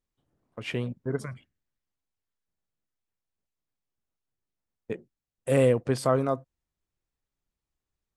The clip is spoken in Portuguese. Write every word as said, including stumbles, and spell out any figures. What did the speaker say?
Achei interessante. É, é, o pessoal indo.